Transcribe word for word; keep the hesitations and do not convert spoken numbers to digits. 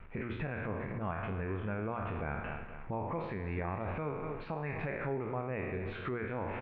It was ten o'clock at night and there was no light about. While crossing the yard, I felt something take hold of my leg and screw it off.